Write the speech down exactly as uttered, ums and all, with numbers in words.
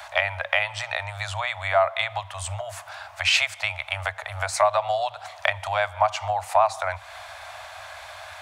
and engine, and in this way we are able to smooth the shifting in the, in the Strada mode and to have much more faster and